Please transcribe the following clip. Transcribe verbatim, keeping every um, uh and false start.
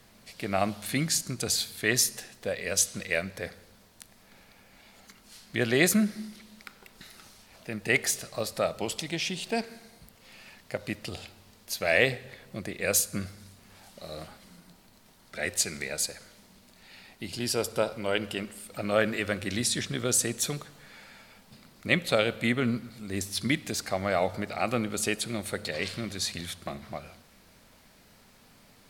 genannt Pfingsten, das Fest der ersten Ernte. Wir lesen den Text aus der Apostelgeschichte, Kapitel zwei und die ersten äh, dreizehn Verse. Ich lese aus der neuen, neuen evangelistischen Übersetzung. Nehmt eure Bibeln, lest es mit, das kann man ja auch mit anderen Übersetzungen vergleichen und es hilft manchmal.